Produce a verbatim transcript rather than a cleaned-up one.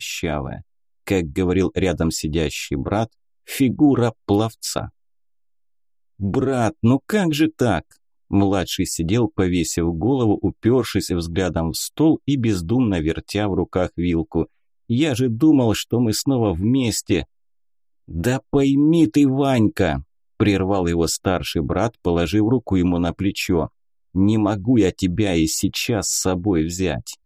худощавая. Как говорил рядом сидящий брат, фигура пловца. «Брат, ну как же так?» Младший сидел, повесив голову, упершись взглядом в стол и бездумно вертя в руках вилку. «Я же думал, что мы снова вместе». «Да пойми ты, Ванька!» – прервал его старший брат, положив руку ему на плечо. «Не могу я тебя и сейчас с собой взять.